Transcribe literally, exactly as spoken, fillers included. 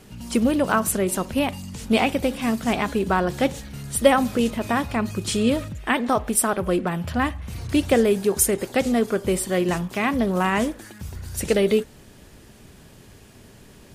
ជាមួយលោកអោកស្រីសុភ័ក្រអ្នកឯកទេសខាងផ្នែកអភិបាលកិច្ចស្ដីអំពីថាតើកម្ពុជាអាចដកពិសោធន៍អ្វីបានខ្លះពីកិលេសយុគសេដ្ឋកិច្ចនៅប្រទេសស្រីលង្កានិងឡាវសេចក្តីរីក